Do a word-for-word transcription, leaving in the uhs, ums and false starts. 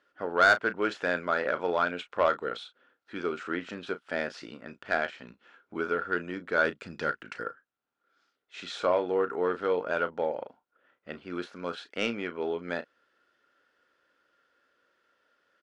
How rapid was then my Evelina's progress through those regions of fancy and passion whither her new guide conducted her. She saw Lord Orville at a ball, and he was the most amiable of men.